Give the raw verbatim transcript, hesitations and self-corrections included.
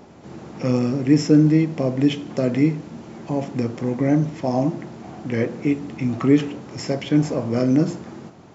A recently published study of the program found that it increased perceptions of wellness